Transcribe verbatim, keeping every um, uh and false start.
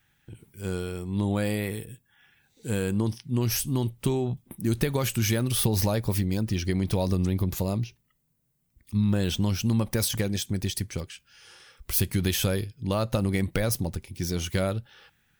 Uh, não é. Uh, não não não estou. Eu até gosto do género Souls-like, obviamente, e joguei muito Elden Ring quando falámos, mas não, não me apetece jogar neste momento este tipo de jogos. Por isso é que eu deixei lá, está no Game Pass, malta, quem quiser jogar.